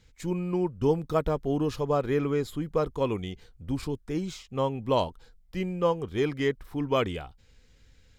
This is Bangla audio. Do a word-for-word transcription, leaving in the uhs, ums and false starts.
চুন্নু ডোমকাটা পৌরসভার রেলওয়ে সুইপার কলোনি দুশো তেইশ নং ব্লক, তিন নং রেলগেট, ফুলবাড়িয়া